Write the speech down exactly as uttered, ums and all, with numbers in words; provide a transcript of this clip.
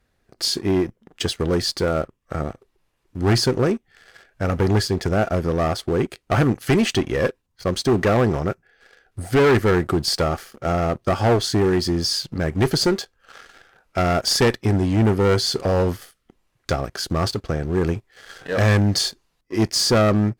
It's, it just released uh, uh, recently, and I've been listening to that over the last week. I haven't finished it yet, so I'm still going on it. Very, very good stuff. Uh, the whole series is magnificent, uh, set in the universe of Dalek's master plan, really. Yep. And it's um,